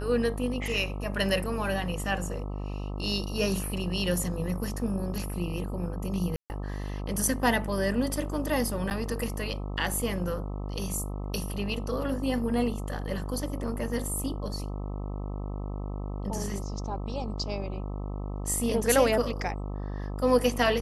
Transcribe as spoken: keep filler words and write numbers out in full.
uno tiene que, que aprender cómo organizarse y, y a escribir. O sea, a mí me cuesta un mundo escribir, como no tienes idea. Entonces, para poder luchar contra eso, un hábito que estoy haciendo es escribir todos los días una lista de las cosas que tengo que hacer sí o sí. Entonces, oh, eso está bien chévere. Sí, creo entonces, que lo voy a aplicar. Como que establece